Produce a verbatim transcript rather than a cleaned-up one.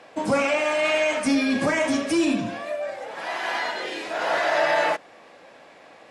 Brandy, Brandy D.